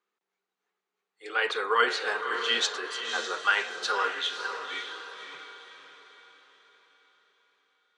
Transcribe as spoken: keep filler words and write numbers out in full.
He later wrote and produced it as a made-for-television movie.